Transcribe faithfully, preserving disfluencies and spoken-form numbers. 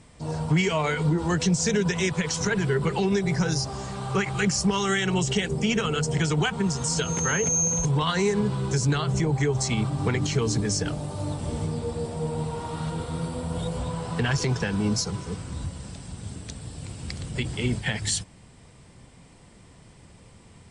We are, we're considered the apex predator, but only because, like, like smaller animals can't feed on us because of weapons and stuff, right? The lion does not feel guilty when it kills a gazelle. And I think that means something. The apex